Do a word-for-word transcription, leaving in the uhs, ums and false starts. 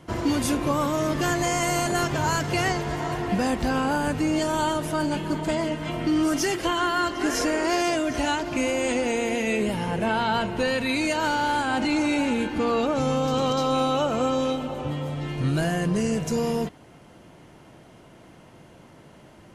मुझको गले लगा के बैठा दिया फलक पे, मुझे खाक से उठा के यारा तेरी यारी को मैंने तो